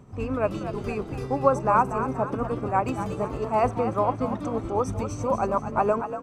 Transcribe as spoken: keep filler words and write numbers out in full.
Team Ravi Dubey, who was last in Khatron Ke Khiladi season, has been dropped into host this show along along.